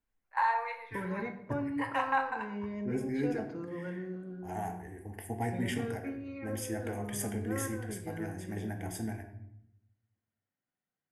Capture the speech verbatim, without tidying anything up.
Ah oui, je vois. Mais, mais je veux dire, voilà, il faut, faut pas être méchant quand même. Même si un peu- en plus ça peut blesser et tout, c'est pas bien. J'imagine la personne, elle,